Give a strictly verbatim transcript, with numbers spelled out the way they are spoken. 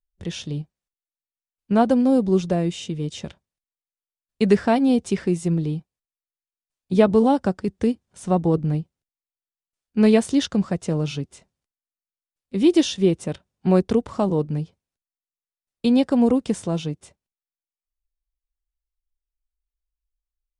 пришли. Надо мною блуждающий вечер. И дыхание тихой земли. Я была, как и ты, свободной. Но я слишком хотела жить. Видишь, ветер, мой труп холодный. И некому руки сложить.